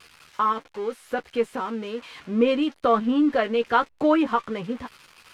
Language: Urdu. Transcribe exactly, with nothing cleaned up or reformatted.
آپ کو سب کے سامنے میری توہین کرنے کا کوئی حق نہیں تھا۔